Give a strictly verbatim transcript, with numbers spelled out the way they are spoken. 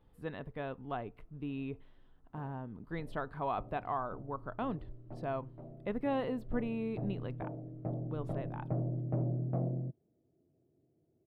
in Ithaca, like the um, Green Star Co-op, that are worker owned. So Ithaca is pretty neat like that. We'll say that.